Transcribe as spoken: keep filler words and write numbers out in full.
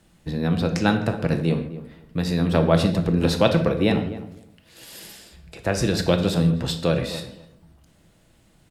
Mencionamos a Atlanta, perdió. Mencionamos a Washington, pero los cuatro perdieron. ¿Qué tal si los cuatro son impostores?